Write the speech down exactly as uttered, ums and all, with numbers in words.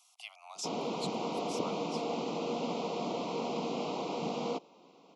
to even listen to the scornful silence.